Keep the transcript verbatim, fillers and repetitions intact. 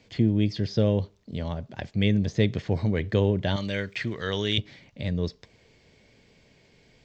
two weeks or so. You know, I've, I've made the mistake before where I go down there too early and those